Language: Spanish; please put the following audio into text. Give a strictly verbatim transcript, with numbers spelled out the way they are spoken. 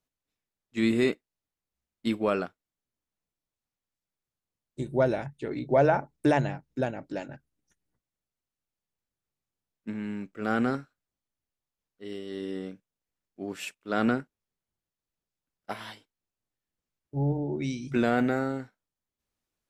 Yo dije Iguala. Iguala, yo, iguala, plana, plana, plana. Mm, plana. Eh, ush, plana. Ay, Uy, plana.